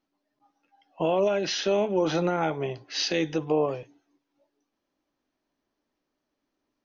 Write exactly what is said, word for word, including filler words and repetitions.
"All I saw was an army," said the boy.